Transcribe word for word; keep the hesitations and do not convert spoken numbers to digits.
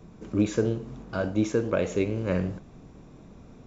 recent uh decent pricing and